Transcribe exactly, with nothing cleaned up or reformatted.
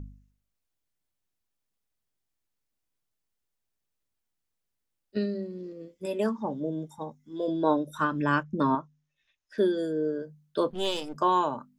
อืมในเรื่องของมุมของมุมมองความรักเนาะคือตัวพี่เองก็